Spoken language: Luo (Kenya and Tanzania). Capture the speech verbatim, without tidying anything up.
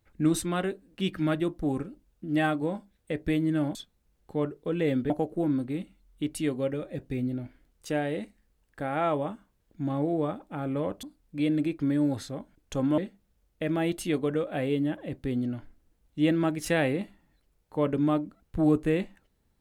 Nus mar gik ma jopur nyago e pinyno kod olembe moko kuomgi itiyogo e pinyno. Chae, kahawa, maua, alot gin gik miuso, to moko ema itiyogo ahinya e pinyno. Yien mag chae kod mag puothe